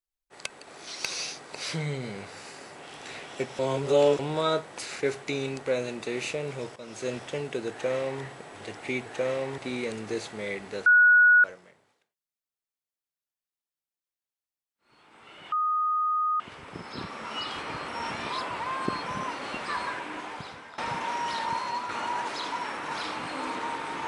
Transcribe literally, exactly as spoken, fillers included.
Hmm. It forms of Muhammad fifteen presentation who consented to the term, the treat term T, and this made the environment.